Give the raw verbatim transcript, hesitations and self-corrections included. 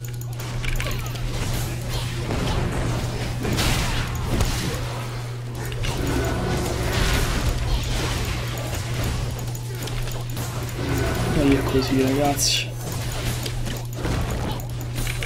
Dai, è così, ragazzi.